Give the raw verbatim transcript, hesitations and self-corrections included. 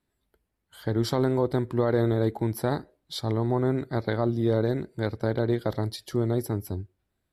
Jerusalengo tenpluaren eraikuntza Salomonen erregealdiaren gertaerarik garrantzitsuena izan zen.